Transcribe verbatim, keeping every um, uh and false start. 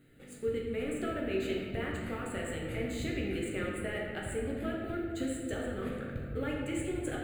With advanced automation, batch processing, and shipping discounts that a single platform just doesn't offer. Like discounts up